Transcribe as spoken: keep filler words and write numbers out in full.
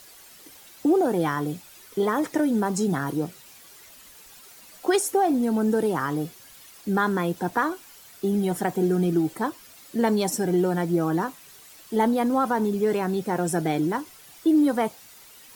Uno reale, l'altro immaginario. Questo è il mio mondo reale. Mamma e papà, il mio fratellone Luca, la mia sorellona Viola, la mia nuova migliore amica Rosabella, il mio vecchio